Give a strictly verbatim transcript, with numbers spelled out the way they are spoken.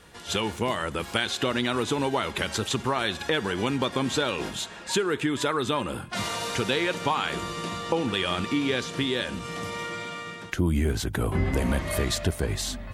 So far, the fast-starting Arizona Wildcats have surprised everyone but themselves. Syracuse, Arizona. Today at five. Only on E S P N. Two years ago, they met face to face.